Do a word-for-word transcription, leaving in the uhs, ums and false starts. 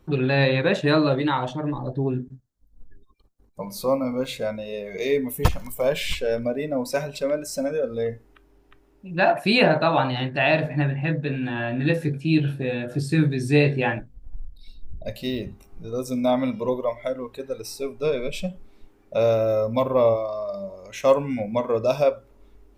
الحمد لله يا باشا، يلا بينا على شرم على طول. خلصانة يا باشا، يعني ايه؟ مفيش مفيهاش مارينا وساحل شمال السنة دي ولا ايه؟ لا فيها طبعا، يعني انت عارف احنا بنحب ن- نلف كتير في في الصيف بالذات يعني. أكيد لازم نعمل بروجرام حلو كده للصيف ده يا باشا. آه مرة شرم ومرة دهب